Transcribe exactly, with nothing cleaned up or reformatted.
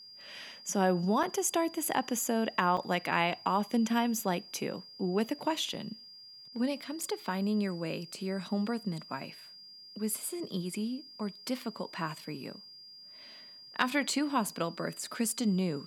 So I want to start this episode out like I oftentimes like to, with a question. When it comes to finding your way to your home birth midwife, was this an easy or difficult path for you? After two hospital births, Kristen knew